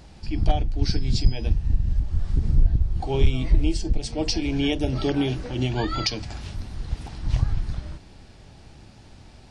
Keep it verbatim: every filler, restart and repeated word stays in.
par Pušenjić i Mede, koji nisu preskočili ni jedan turnir od njegovog početka.